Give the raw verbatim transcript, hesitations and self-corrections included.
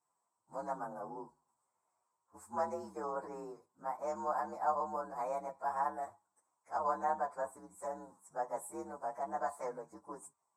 Muna mga wu. Ufumane yore maemo ami aomono hayane pahala. Kawana batwasibisan sibagasino bakana baselo chikuzi.